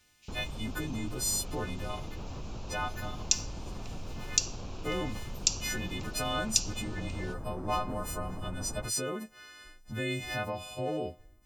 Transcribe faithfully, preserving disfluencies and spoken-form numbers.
You can use it forty dollars dot com. Boom. Trinity Baton, which you're going to hear a lot more from on this episode. They have a whole